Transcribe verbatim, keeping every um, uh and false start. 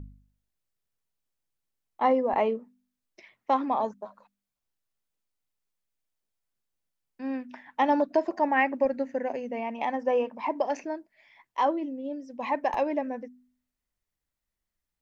أيوه، أيوه، فاهمة قصدك. إمم، أنا متفقة معاك برضه في الرأي ده، يعني أنا زيك باحب أصلًا أوي الmemes وباحب أوي لمّا بت